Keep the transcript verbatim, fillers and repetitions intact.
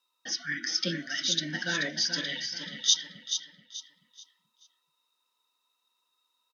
were extinguished and the guards stood at attention.